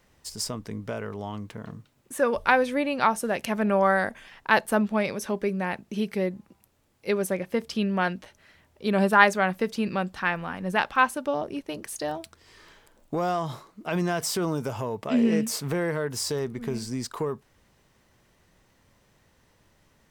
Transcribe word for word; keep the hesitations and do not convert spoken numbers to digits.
to something better long term. So I was reading also that Kevin Orr at some point was hoping that he could, it was like a fifteen month, you know, his eyes were on a fifteen month timeline. Is that possible, you think, still? Well, I mean, that's certainly the hope. Mm-hmm. I, it's very hard to say because mm-hmm. these court